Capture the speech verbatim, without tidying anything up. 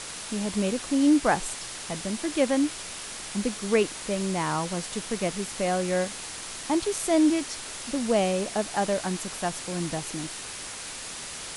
He had made a clean breast, had been forgiven, and the great thing now was to forget his failure and to send it the way of other unsuccessful investments.